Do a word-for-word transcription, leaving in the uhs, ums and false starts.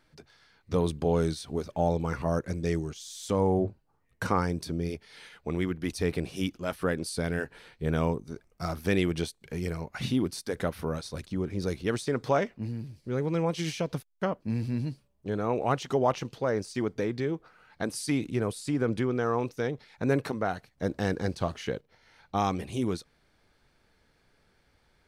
those boys with all of my heart, and they were so kind to me when we would be taking heat left, right, and center. You know, uh, Vinny would just, you know, he would stick up for us. Like you would, he's like, you ever seen him play? Mm-hmm. You're like, well, then why don't you just shut the fuck up? Mm-hmm. You know, why don't you go watch him play and see what they do, and see, you know, see them doing their own thing, and then come back and and and talk shit. Um, and he was